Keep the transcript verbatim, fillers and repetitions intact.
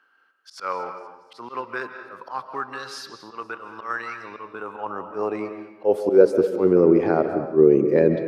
So it's a little bit of awkwardness with a little bit of learning, a little bit of vulnerability. Hopefully that's the formula we have for brewing. And